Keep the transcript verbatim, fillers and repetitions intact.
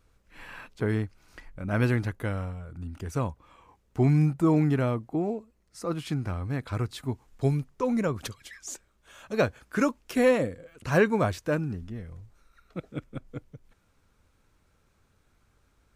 저희 남혜정 작가님께서 봄동이라고 써주신 다음에 가로치고 봄똥이라고 적어주셨어요. 그러니까 그렇게 달고 맛있다는 얘기예요.